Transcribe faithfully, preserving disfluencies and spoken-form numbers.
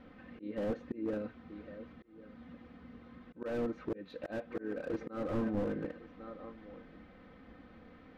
He has the, uh, he has the, uh, round switch after is not on one, is not on one.